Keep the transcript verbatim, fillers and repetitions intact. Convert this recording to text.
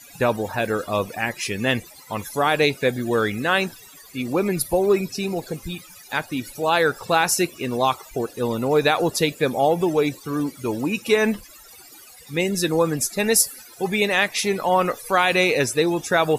doubleheader of action. Then on Friday, February ninth, the women's bowling team will compete at the Flyer Classic in Lockport, Illinois. That will take them all the way through the weekend. Men's and women's tennis will be in action on Friday as they will travel